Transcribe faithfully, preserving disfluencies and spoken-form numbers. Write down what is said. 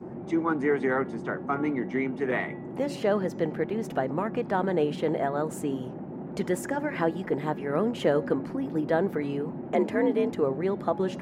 two one zero zero to start funding your dream today. This show has been produced by Market Domination, L L C. To discover how you can have your own show completely done for you and turn it into a real published